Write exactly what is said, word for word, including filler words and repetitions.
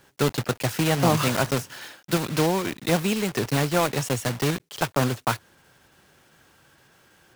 då typ på ett café eller någonting. Oh. Att då, då, jag vill inte, utan jag gör det. Jag säger så här, du klappar dem lite på